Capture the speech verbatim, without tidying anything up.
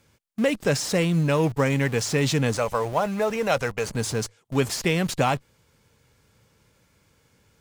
Make the same no-brainer decision as over one million other businesses with Stamps dot com.